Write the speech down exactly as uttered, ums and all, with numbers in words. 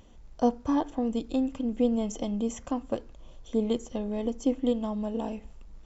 apart from the inconvenience and discomfort he leads A relatively normal life